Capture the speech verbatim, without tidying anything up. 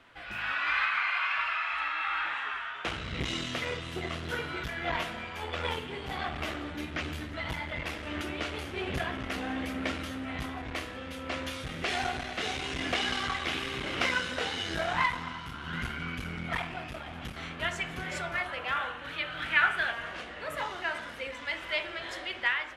Eu achei que foi um show mais legal, porque por causa, não só por causa dos erros, mas teve uma intimidade.